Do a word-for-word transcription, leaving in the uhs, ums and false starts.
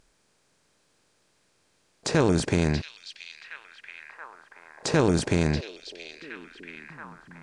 Tailspin. Tailspin.